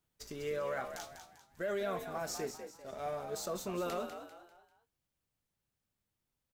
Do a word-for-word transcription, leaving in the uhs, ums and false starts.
T L rapper. Very own from my city. So, uh, let's show some love.